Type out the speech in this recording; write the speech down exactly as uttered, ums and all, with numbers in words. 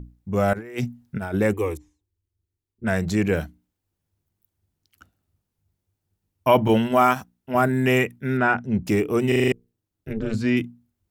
Buhari na Lagos, Nigeria. Ọ bụ nwa nwanne nna nke onye nduzi